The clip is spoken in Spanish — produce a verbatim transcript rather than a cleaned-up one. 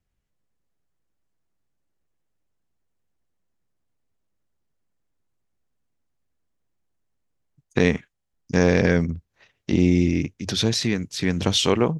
Sí. Em, y, y tú sabes si, ven- si vendrás solo